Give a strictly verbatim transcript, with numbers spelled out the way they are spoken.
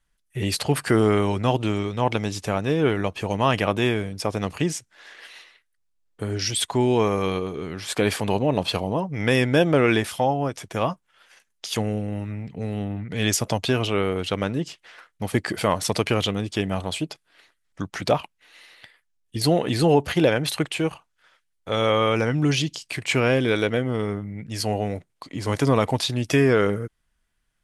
Et il se trouve que au nord de, au nord de la Méditerranée, euh, l'Empire romain a gardé euh, une certaine emprise euh, jusqu'au euh, jusqu'à l'effondrement de l'Empire romain. Mais même euh, les Francs, et cetera, qui ont, ont et les Saint-Empires ge- germaniques n'ont fait que, enfin, Saint-Empire germanique qui a émergé ensuite, plus plus tard, ils ont ils ont repris la même structure, euh, la même logique culturelle, la même, euh, ils ont ils ont été dans la continuité. euh,